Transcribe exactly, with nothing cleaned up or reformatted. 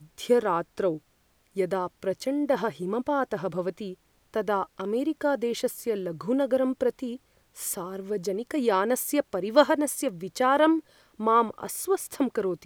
मध्यरात्रौ यदा प्रचण्डः हिमपातः भवति तदा अमेरिकादेशस्य लघुनगरं प्रति सार्वजनिकयानस्य परिवहनस्य विचारं माम् अस्वस्थं करोति।